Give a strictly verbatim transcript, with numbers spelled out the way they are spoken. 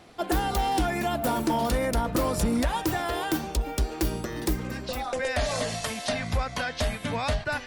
Da loira, da morena bronzeada. Te pega, e te bota, te bota.